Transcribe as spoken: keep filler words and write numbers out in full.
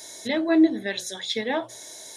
Lawan ad berzeɣ kra.